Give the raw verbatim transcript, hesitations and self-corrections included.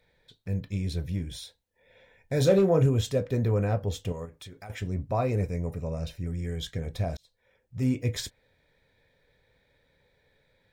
and ease of use. As anyone who has stepped into an Apple store to actually buy anything over the last few years can attest, the ex-